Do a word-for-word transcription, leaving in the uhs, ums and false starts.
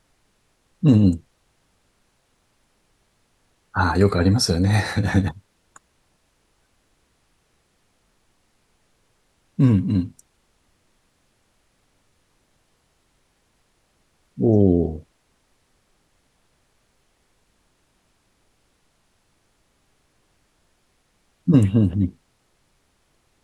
うんうん。ああ、よくありますよね。うんうん。おー。うんうんうん。